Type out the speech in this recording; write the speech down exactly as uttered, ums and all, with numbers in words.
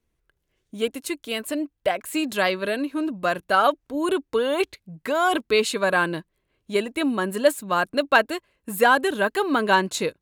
ییٚتہ چھ کینژن ٹیکسی ڈرایورن ہنٛد برتاو پوٗرٕ پٲٹھۍ غٲر پیشورانہٕ ییٚلہ تم منزلس واتنہٕ پتہٕ زیادٕ رقم منگان چھ۔